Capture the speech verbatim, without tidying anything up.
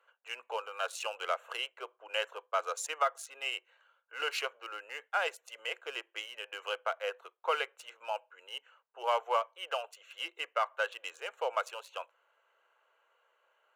d'une condamnation de l'Afrique pour n'être pas assez vaccinée. Le chef de l'ONU a estimé que les pays ne devraient pas être collectivement punis pour avoir identifié et partagé des informations scientifiques.